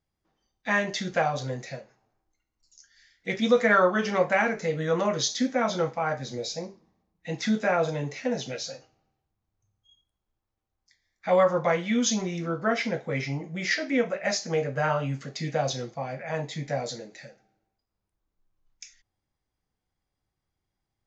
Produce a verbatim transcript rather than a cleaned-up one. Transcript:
and two thousand ten. If you look at our original data table, you'll notice two thousand five is missing and two thousand ten is missing. However, by using the regression equation, we should be able to estimate a value for two thousand five and two thousand ten.